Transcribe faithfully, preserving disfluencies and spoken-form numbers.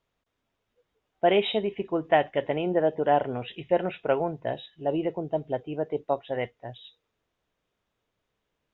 Per eixa dificultat que tenim de deturar-nos i fer-nos preguntes, la vida contemplativa té pocs adeptes.